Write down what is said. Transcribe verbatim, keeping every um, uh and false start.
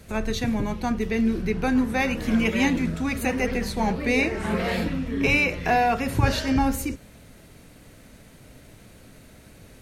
Hachem, on entend des, ben, des bonnes nouvelles et qu'il n'y ait rien du tout et que sa tête elle soit en paix. Et euh, Refoua Shlema aussi.